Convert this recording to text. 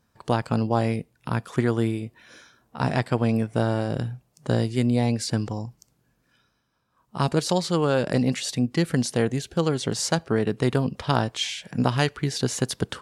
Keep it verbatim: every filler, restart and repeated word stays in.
black on white, uh, clearly uh, echoing the the yin-yang symbol. Uh, but there's also a, an interesting difference there. These pillars are separated. They don't touch, and the high priestess sits between